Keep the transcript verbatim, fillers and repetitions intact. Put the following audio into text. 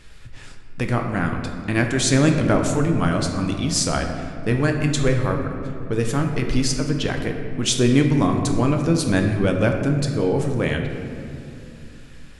They got round, and after sailing about forty miles on the east side, they went into a harbor, where they found a piece of a jacket, which they knew belonged to one of those men who had left them to go overland.